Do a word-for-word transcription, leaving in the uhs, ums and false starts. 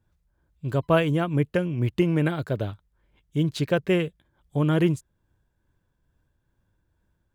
ᱜᱟᱯᱟ ᱤᱧᱟᱜ ᱢᱤᱫᱴᱟᱝ ᱢᱤᱴᱤᱝ ᱢᱮᱱᱟᱜ ᱟᱠᱟᱫᱟ, ᱤᱧ ᱪᱤᱠᱟᱹᱛᱮ ᱚᱱᱟᱨᱮᱧ